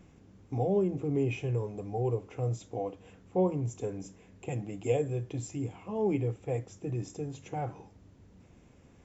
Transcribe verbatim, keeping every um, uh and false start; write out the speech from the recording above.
More information on the mode of transport, for instance, can be gathered to see how it affects the distance travelled.